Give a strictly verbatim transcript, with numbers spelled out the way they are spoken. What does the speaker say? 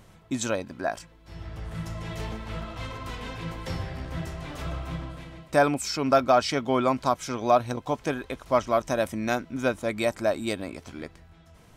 ijro edibler. Təlim uçuşunda qarşıya qoyulan tapşırıqlar helikopter ekipajları tərəfindən müvəffəqiyyətlə yerinə yetirilib.